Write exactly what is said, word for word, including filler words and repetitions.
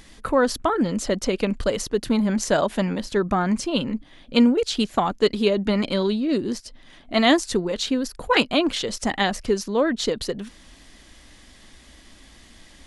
Correspondence had taken place between himself and Mister Bonteen, in which he thought that he had been ill-used, and as to which he was quite anxious to ask his lordship's advice.